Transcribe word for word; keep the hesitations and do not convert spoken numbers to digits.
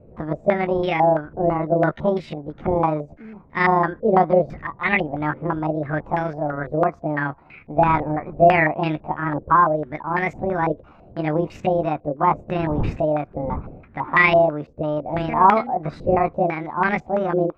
the vicinity of, or the location, because, um, you know, there's, I don't even know how many hotels or resorts now that are there in Kaanapali, but honestly, like, you know, we've stayed at the Westin, we've stayed at the, the Hyatt, we've stayed, I mean, all the Sheraton, and honestly, I mean,